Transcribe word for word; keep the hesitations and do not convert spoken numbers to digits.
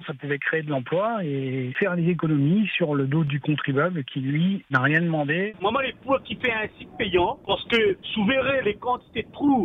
Ça pouvait créer de l'emploi et faire des économies sur le dos du contribuable qui, lui, n'a rien demandé. Moi, les pour qui fait un site payant, parce que vous verrez les quantités de trous